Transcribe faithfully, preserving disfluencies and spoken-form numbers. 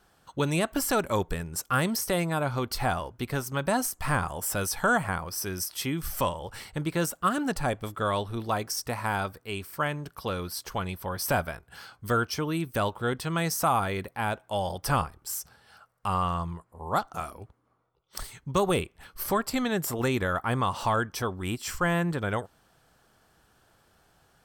When the episode opens, I'm staying at a hotel because my best pal says her house is too full, and because I'm the type of girl who likes to have a friend close twenty-four seven, virtually Velcroed to my side at all times. Um, ruh-oh. But wait, fourteen minutes later, I'm a hard-to-reach friend, and I don't